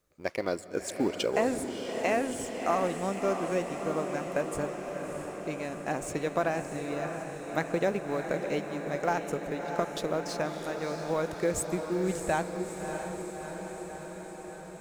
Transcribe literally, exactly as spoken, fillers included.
Nekem ez, ez furcsa volt. Ez, ez, ahogy mondod, az egyik dolog nem tetszett. Igen, ez, hogy a barátnője, meg hogy alig voltak együtt, meg látszott, hogy kapcsolat sem nagyon volt köztük úgy, tehát